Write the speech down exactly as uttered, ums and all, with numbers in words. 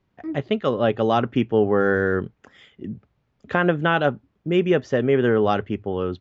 I think like a lot of people were kind of not a maybe upset. Maybe there were a lot of people it was